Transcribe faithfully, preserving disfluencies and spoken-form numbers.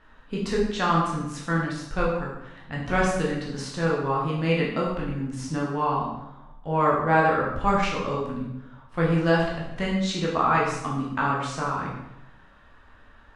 He took Johnson's furnace poker and thrust it into the stove while he made an opening in the snow wall, or rather a partial opening, for he left a thin sheet of ice on the outer side.